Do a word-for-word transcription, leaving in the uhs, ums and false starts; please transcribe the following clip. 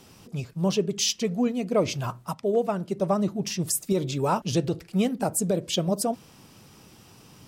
nich może być szczególnie groźna, a połowa ankietowanych uczniów stwierdziła, że dotknięta cyberprzemocą